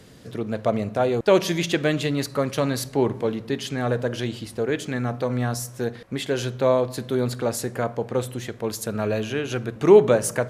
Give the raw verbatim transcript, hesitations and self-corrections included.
trudne pamiętają. To oczywiście będzie nieskończony spór polityczny, ale także i historyczny, natomiast myślę, że to, cytując klasyka, po prostu się Polsce należy, żeby próbę